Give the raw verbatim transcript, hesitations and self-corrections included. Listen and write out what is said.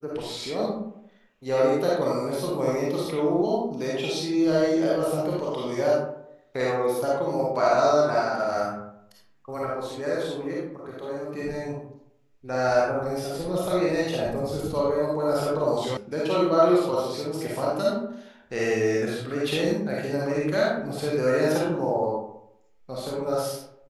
de posición. Y ahorita con estos movimientos que hubo, de hecho sí hay, hay bastante oportunidad, pero está como parada la, como la posibilidad de subir, porque todavía no tienen, la, la organización no está bien hecha, entonces todavía no pueden hacer promoción. De hecho hay varias posiciones que faltan eh, de supply chain aquí en América, no sé, deberían ser como, no sé, unas